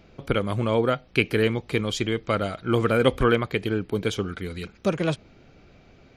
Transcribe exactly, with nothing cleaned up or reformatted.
pero además una obra que creemos que no sirve para los verdaderos problemas que tiene el puente sobre el río Diel. Porque las